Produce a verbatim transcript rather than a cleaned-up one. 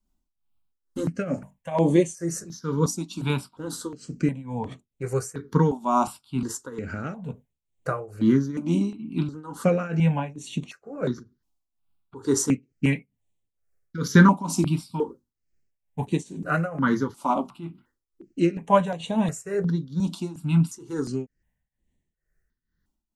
Então, talvez se, se você tivesse com o seu superior e você provasse que ele está errado, talvez ele, ele não falaria mais esse tipo de coisa. Porque se, se você não conseguir... So, porque se, ah, não, mas eu falo porque ele pode achar, ah, essa é briguinha que eles mesmos se resolvem.